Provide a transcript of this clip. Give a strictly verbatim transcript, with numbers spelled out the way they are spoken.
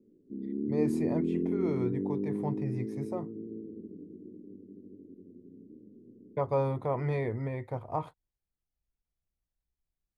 Mais c'est un petit peu euh, du côté fantaisique, c'est ça? Car, euh, car, mais, mais car Ark,